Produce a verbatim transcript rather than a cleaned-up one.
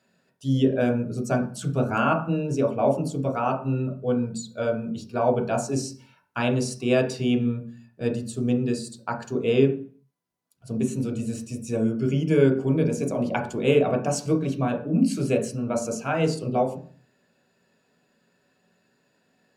die ähm, sozusagen zu beraten, sie auch laufend zu beraten. Und ähm, ich glaube, das ist eines der Themen, äh, die zumindest aktuell so ein bisschen so dieses, dieser hybride Kunde, das ist jetzt auch nicht aktuell, aber das wirklich mal umzusetzen und was das heißt und laufen.